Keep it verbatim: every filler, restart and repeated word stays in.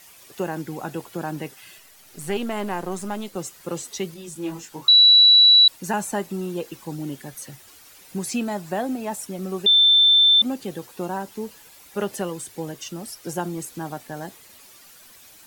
doktorandů a doktorandek, zejména rozmanitost prostředí, z něhož pochází. Zásadní je i komunikace. Musíme velmi jasně mluvit o hodnotě doktorátu pro celou společnost, zaměstnavatele